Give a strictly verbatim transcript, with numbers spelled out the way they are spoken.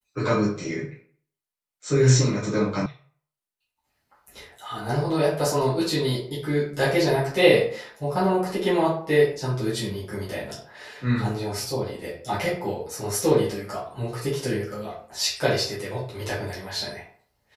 浮かぶっていう、そういうシーンがとても感じ。あ、なるほど。やっぱその宇宙に行くだけじゃなくて、他の目的もあって、ちゃんと宇宙に行くみたいな感じのストーリーで、うん、あ、結構そのストーリーというか、目的というかがしっかりしてて、もっと見たくなりましたね。